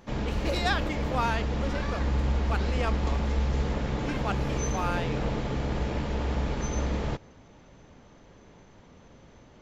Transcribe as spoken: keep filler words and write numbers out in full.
เฮียขี่ควายกูไม่ใช่แบบขวัญเลี่ยมเหรอที่ขวัญขี่ควายเหรอ